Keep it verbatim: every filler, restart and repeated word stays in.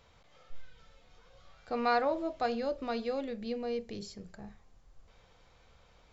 комарова поет мое любимая песенка